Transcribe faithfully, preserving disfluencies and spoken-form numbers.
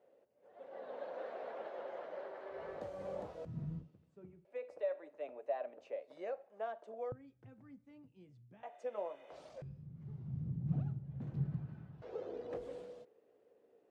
So you fixed everything with Adam and Chase? Yep, not to worry, everything is back to normal.